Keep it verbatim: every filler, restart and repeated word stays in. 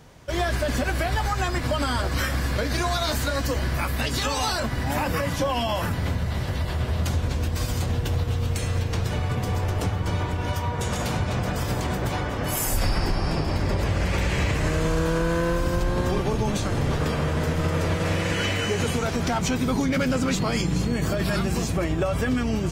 چرا ولمون نمیکنن؟ بگیر اون اسلحه‌تو. بگیر اون. خفه شو. برو برو گمش نکن. یه تو صورتت کم شدی بگو اینه بندازمش پایین. چی میخوای بندازش پایین؟ لازم بمون.